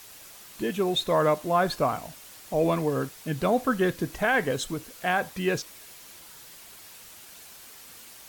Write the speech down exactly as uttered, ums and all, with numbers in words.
Digital Startup Lifestyle, all one word. And don't forget to tag us with at D S.